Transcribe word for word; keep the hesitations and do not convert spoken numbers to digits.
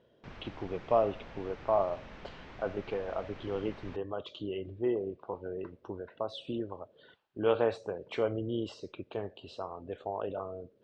qui pouvaient pas, qui pouvaient pas avec euh, avec le rythme des matchs qui est élevé, ils pouvaient ils pouvaient pas suivre le reste. Tchouaméni, c'est quelqu'un qui s'est un défend, il a un